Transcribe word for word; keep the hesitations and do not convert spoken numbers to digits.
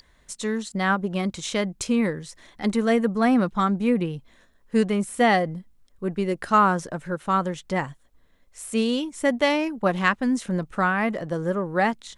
Sisters now began to shed tears and to lay the blame upon Beauty, who they said would be the cause of her father's death. "See," said they, "what happens from the pride of the little wretch.